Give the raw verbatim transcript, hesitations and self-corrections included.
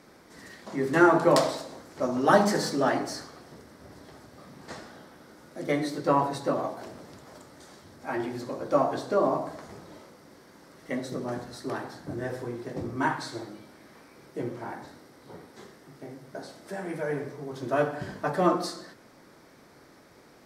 You've now got the lightest light against the darkest dark, and you've got the darkest dark against the lightest light, and therefore you get maximum impact. Okay? That's very, very important. I, I can't